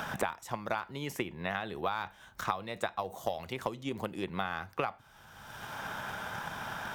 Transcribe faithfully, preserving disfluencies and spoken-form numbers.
จะชำระหนี้สินนะฮะหรือว่าเขาเนี่ยจะเอาของที่เขายืมคนอื่นมากลับ